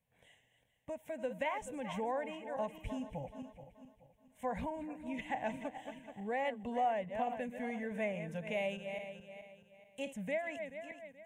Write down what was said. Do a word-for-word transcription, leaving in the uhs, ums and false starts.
But for the vast majority of people for whom you have red blood pumping through your veins, okay, it's very